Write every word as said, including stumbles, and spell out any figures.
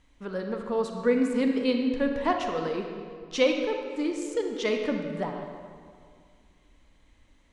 Evelyn, of course, brings him in perpetually. Jacob this and Jacob that.